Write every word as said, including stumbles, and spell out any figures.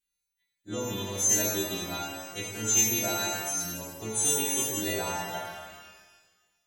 L'onde se la gotiva e procedeva un attimo con subito sulle labbra.